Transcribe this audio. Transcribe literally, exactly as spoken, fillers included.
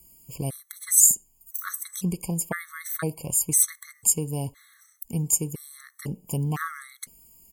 Like it becomes very, very focused. We slip into the into the the, the narrow